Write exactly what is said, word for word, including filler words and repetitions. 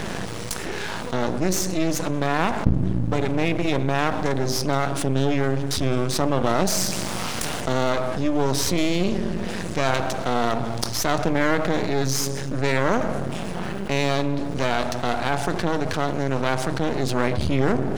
Uh, this is a map, but it may be a map that is not familiar to some of us. Uh, you will see that uh, South America is there, and that uh, Africa, the continent of Africa, is right here.